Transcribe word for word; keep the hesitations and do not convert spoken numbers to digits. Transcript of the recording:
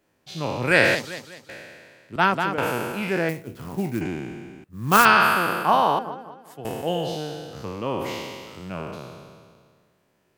nog rechts. Laten we voor iedereen het goede doen. Maar al voor ons geloofsgenoten.